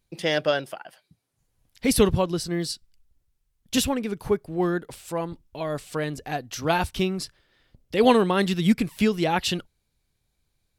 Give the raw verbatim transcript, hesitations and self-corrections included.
Tampa in five. Hey, SodaPod listeners. Just want to give a quick word from our friends at DraftKings. They want to remind you that you can feel the action